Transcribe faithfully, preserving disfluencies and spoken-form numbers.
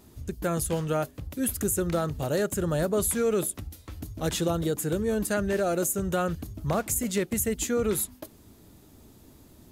Tıktan sonra üst kısımdan para yatırmaya basıyoruz. Açılan yatırım yöntemleri arasından Maxi Cep'i seçiyoruz.